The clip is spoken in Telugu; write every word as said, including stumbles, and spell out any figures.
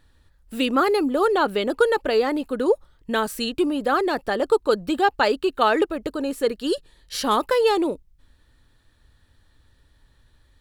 విమానంలో నా వెనకున్న ప్రయాణీకుడు నా సీటు మీద నా తలకు కొద్దిగా పైకి కాళ్ళు పెట్టుకునేసరికి షాకయ్యాను.